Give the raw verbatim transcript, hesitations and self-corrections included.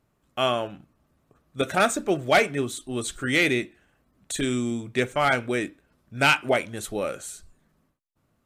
um, the concept of whiteness was created to define what not whiteness was.